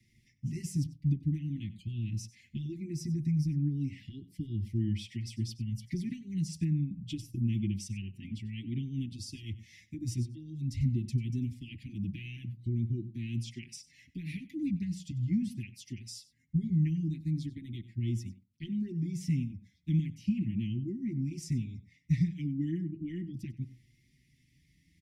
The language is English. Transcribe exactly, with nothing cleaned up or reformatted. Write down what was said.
This is the predominant cause. Uh, looking to see the things that are really helpful for your stress response, because we don't want to spin just the negative side of things, right? We don't want to just say that this is all intended to identify kind of the bad, quote-unquote, bad stress. But how can we best use that stress? We know that things are going to get crazy. I'm releasing, and my team right now, we're releasing a wearable technology.